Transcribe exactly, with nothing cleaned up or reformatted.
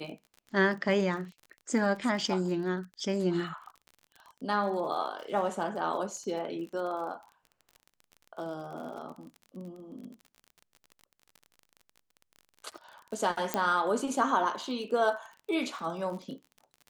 对，啊，可以啊，最后看谁赢啊？谁赢啊？那我让我想想，我选一个，呃，嗯，我想一想啊，我已经想好了，是一个日常用品。